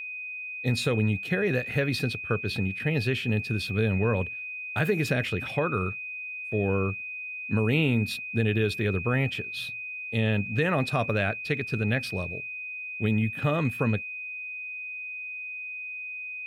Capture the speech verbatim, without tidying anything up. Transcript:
And so when you carry that heavy sense of purpose and you transition into the civilian world, I think it's actually harder for Marines than it is the other branches. And then on top of that, take it to the next level. When you come from a